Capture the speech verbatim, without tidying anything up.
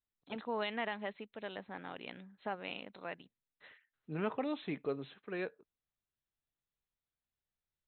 El jugo de naranja sí, pero la zanahoria no. Sabe rarito. No me acuerdo si cuando fui por allá,